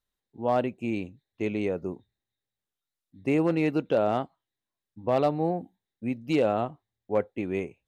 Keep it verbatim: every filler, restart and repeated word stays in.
వారికి తెలియదు. దేవుని ఎదుట బలము, విద్య వట్టివే.